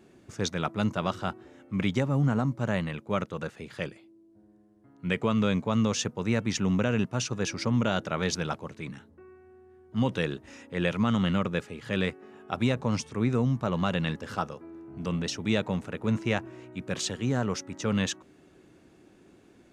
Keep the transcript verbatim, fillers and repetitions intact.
luces de la planta baja brillaba una lámpara en el cuarto de Feigele. De cuando en cuando se podía vislumbrar el paso de su sombra a través de la cortina. Motel, el hermano menor de Feigele, había construido un palomar en el tejado, donde subía con frecuencia y perseguía a los pichones